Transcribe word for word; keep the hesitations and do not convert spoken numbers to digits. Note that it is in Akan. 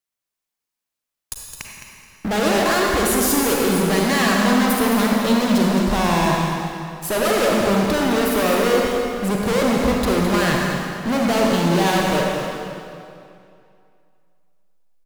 Baye ampesi so yɛ ezibana a mɔnafo man ani gye ho paa. Sɛ wɔyɛ nkontomwe fɔre zikoo ne koto mu a ne daw nyaa hɔ.